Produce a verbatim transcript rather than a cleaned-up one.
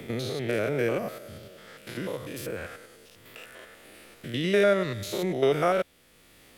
Ja, ja. Vi, som går her